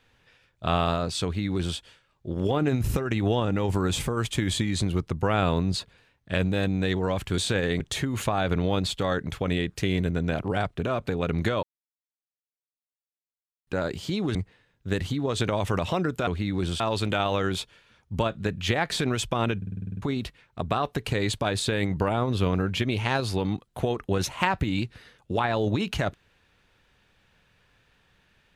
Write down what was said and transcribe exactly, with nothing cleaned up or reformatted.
Uh, so he was one and thirty-one over his first two seasons with the Browns, and then they were off to a saying two five and one start in twenty eighteen, and then that wrapped it up. They let him go. Uh, he was that he wasn't offered a hundred thousand. He was a thousand dollars, but that Jackson responded to a tweet about the case by saying Browns owner Jimmy Haslam, quote, was happy while we kept.